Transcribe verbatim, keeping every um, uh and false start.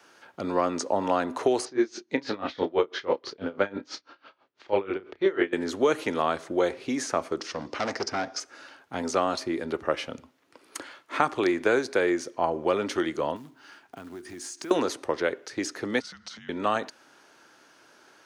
and runs online courses, international workshops and events, followed a period in his working life where he suffered from panic attacks, anxiety and depression. Happily, those days are well and truly gone, and with his Stillness project, he's committed to unite